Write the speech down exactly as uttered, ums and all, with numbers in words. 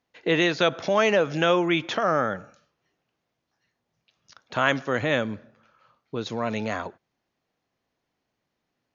It is a point of no return. Time for him was running out.